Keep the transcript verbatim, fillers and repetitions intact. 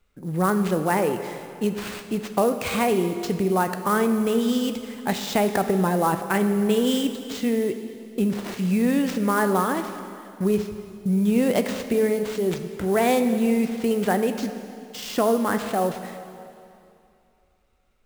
runs away. It's it's okay to be like, I need a shake-up in my life. I need to infuse my life with new experiences, brand new things. I need to show myself